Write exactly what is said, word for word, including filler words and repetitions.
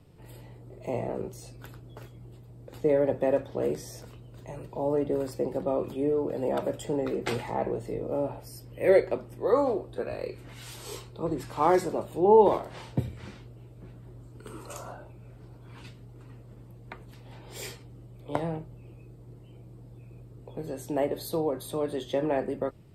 and they're in a better place, and all they do is think about you and the opportunity they had with you. Oh, Spirit, come through today. All these cards on the floor. Yeah. What is this? Knight of Swords. Swords is Gemini, Libra.